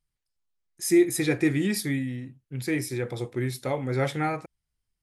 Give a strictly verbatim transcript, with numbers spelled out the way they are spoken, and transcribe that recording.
Você você já teve isso e não sei se você já passou por isso e tal, mas eu acho que na